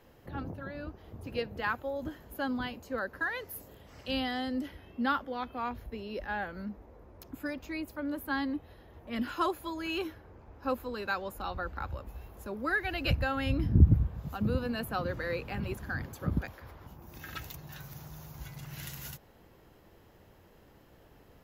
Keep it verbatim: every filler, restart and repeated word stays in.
come through to give dappled sunlight to our currants and not block off the um, fruit trees from the sun, and hopefully hopefully that will solve our problem. So we're gonna get going on moving this elderberry and these currants real quick.